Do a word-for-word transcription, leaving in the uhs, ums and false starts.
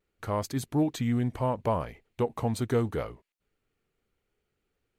Cast is brought to you in part by dot com to go go.